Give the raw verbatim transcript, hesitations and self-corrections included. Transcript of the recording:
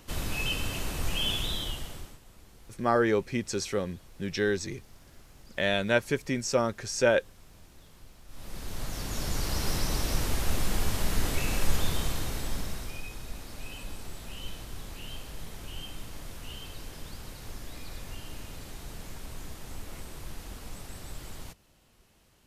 With Mario Pizzas from New Jersey. And that fifteen song cassette